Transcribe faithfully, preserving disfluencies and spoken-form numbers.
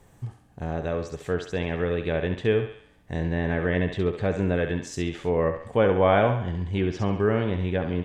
Uh, that was the first thing I really got into. And then I ran into a cousin that I didn't see for quite a while, and he was homebrewing, and he got me